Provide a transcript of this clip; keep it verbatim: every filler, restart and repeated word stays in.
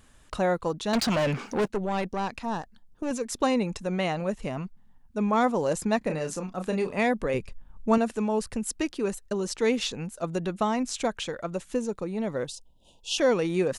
clerical gentleman with the wide black hat, who is explaining to the man with him the marvelous mechanism of the new air brake, one of the most conspicuous illustrations of the divine structure of the physical universe. Surely you have